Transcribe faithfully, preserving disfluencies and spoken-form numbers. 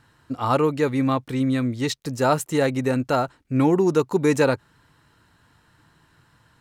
ಆರೋಗ್ಯ ವಿಮಾ ಪ್ರೀಮಿಯಂ ಎಷ್ಟ್ ಜಾಸ್ತಿ ಆಗಿದೆ ಅಂತ ನೋಡುವುದಕ್ಕೂ ಬೇಜಾರಾಗ್ತಿದೆ.